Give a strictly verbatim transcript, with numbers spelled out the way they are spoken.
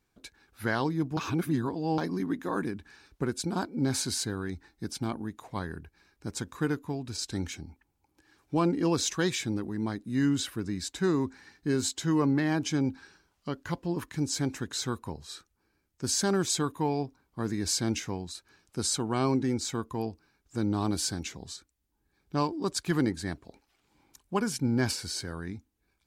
valuable, highly regarded, but it's not necessary, it's not required. That's a critical distinction. One illustration that we might use for these two is to imagine a couple of concentric circles. The center circle are the essentials, the surrounding circle, the non-essentials. Now, let's give an example. What is necessary